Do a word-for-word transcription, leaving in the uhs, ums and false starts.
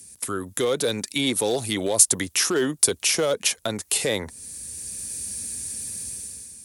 Through good and evil, he was to be true to church and king.